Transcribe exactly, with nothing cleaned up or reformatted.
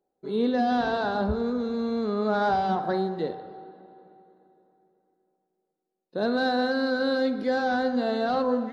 إله واحد فمن كان يرجو